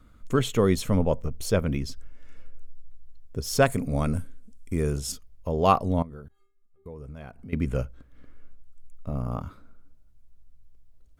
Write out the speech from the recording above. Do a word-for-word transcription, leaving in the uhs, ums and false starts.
First story is from about the seventies. The second one is a lot longer ago than that. Maybe the uh,